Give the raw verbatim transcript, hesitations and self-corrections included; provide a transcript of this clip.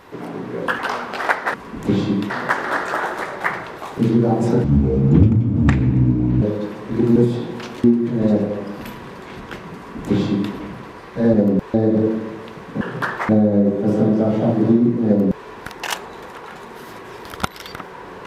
ከሰምዛሻ እንግዲህ